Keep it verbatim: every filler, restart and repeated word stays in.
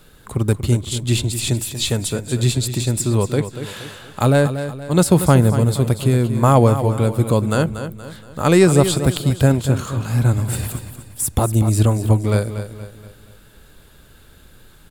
kurde, pięć, dziesięć tysięcy, dziesięć tysięcy złotych, ale one są fajne, bo one są takie małe w ogóle, wygodne, no, ale jest zawsze taki ten, że cholera, no spadnie mi z rąk w ogóle